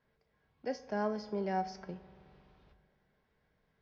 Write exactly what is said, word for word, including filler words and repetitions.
досталось милявской